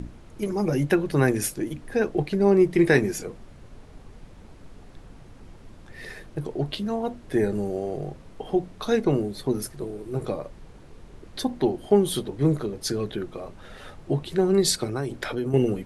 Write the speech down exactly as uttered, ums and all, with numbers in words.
今まだ行ったことないんですけど、一回沖縄に行ってみたいんですよ。なんか沖縄って、あの、北海道もそうですけど、なんか、ちょっと本州と文化が違うというか、沖縄にしかない食べ物もいっ